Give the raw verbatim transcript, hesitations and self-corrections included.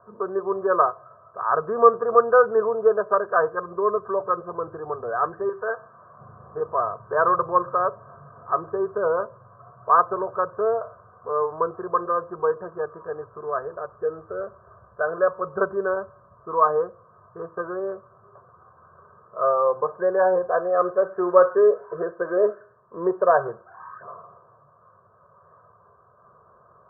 तो निघून गेला तर अर्धी मंत्रिमंडळ निघून गेल्यासारखं आहे, कारण दोनच लोकांचं मंत्रिमंडळ आहे. आमच्या इथं हे पहा पॅरोड बोलतात, आमच्या इथं पाच लोकांचं मंत्रिमंडळाची बैठक या ठिकाणी सुरू आहे, अत्यंत चांगल्या पद्धतीनं सुरू आहे. हे सगळे बसलेले आहेत आणि आमच्या शिवबाचे हे सगळे मित्र आहेत.